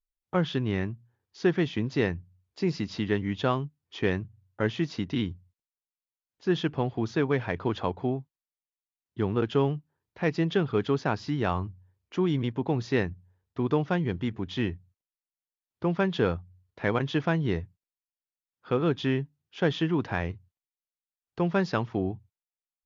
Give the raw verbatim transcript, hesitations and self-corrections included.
二十年，岁废巡检，尽徙其人于章、权，而虚其地。自是澎湖岁为海寇巢窟。永乐中，太监郑和州下西洋，诸夷靡不贡献，独东藩远避不至。东藩者，台湾之藩也。和恶之，率师入台。东藩降服。